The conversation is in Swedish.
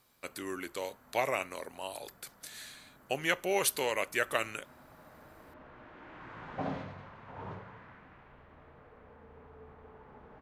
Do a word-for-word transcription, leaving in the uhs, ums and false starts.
naturligt och paranormalt. Om jag påstår att jag kan